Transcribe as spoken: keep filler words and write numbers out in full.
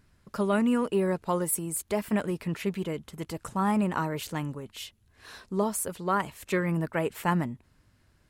Colonial-era policies definitely contributed to the decline in Irish language, loss of life during the Great Famine,